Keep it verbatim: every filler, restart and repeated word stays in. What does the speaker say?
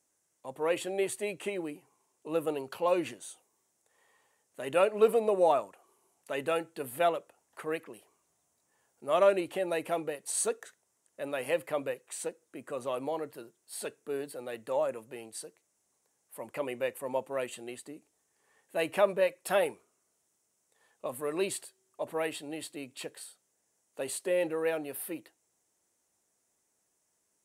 Operation Nesty Kiwi live in enclosures. They don't live in the wild. They don't develop correctly. Not only can they come back sick, and they have come back sick because I monitored sick birds and they died of being sick from coming back from Operation Nest Egg, they come back tame. I've released Operation Nest Egg chicks. They stand around your feet.